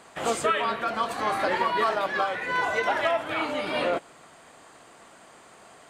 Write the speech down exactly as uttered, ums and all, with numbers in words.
Non si guarda, non sta qua la placa.